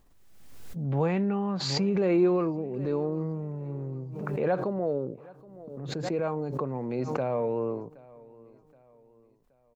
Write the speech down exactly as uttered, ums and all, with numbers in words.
Bueno, sí leí algo de un, era como, no sé si era un economista o